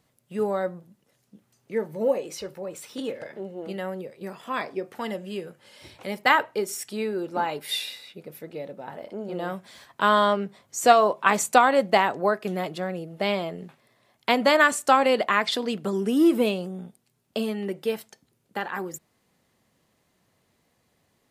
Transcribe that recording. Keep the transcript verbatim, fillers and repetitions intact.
your your voice, your voice here, mm-hmm. you know, and your your heart, your point of view. And if that is skewed, like, shh, you can forget about it, mm-hmm. you know? Um, so I started that work and that journey then. And then I started actually believing in the gift that I was